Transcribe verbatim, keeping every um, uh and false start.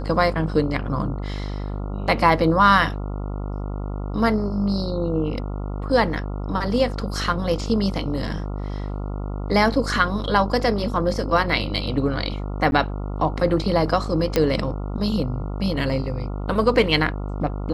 ก็ว่ากลางคืนอยากนอน แต่กลายเป็นว่ามันมีเพื่อนอะมาเรียกทุกครั้งเลยที่มีแสงเหนือ แล้วทุกครั้งเราก็จะมีความรู้สึกว่าไหนไหนดูหน่อย แต่แบบออกไปดูทีไรก็คือไม่เจอแล้ว ไม่เห็นไม่เห็นอะไรเลย แล้วมันก็เป็นอย่างนั้นอะแบบ